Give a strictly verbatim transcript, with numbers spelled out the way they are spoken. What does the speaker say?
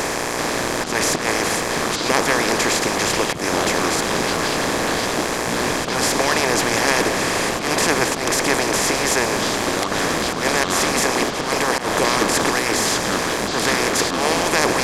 As I say, it's not very interesting just looking at the telescope. This morning as we head into the Thanksgiving season, in that season we wonder how God's grace pervades all that we